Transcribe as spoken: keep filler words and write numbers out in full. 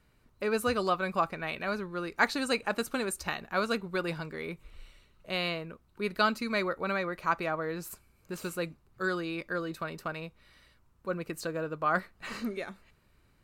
It was like eleven o'clock at night, and I was really actually it was like at this point it was ten. I was like really hungry, and we had gone to my work, one of my work happy hours. This was like early early twenty twenty when we could still go to the bar. Yeah.